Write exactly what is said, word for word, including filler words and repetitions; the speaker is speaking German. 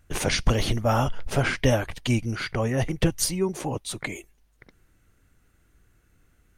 Versprechen war, verstärkt gegen Steuerhinterziehung vorzugehen.